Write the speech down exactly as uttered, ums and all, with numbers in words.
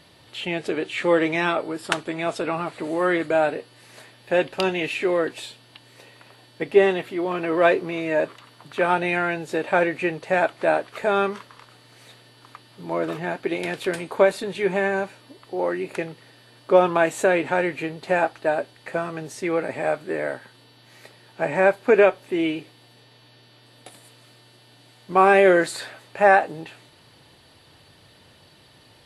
chance of it shorting out with something else, I don't have to worry about it. I've had plenty of shorts. Again, if you want to write me at john aarons at hydrogen tap dot com, I'm more than happy to answer any questions you have, or you can go on my site hydrogen tap dot com and see what I have there. I have put up the Myers patent